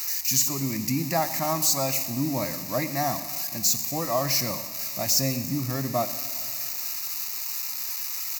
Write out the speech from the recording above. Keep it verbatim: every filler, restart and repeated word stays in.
Just go to Indeed.com slash Blue Wire right now and support our show by saying you heard about